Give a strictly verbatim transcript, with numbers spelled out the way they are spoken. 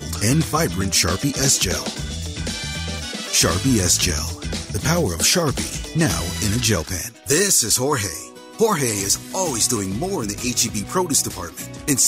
and vibrant Sharpie S-Gel. Sharpie S-Gel, the power of Sharpie, now in a gel pen. This is Jorge. Jorge is always doing more in the H E B produce department. And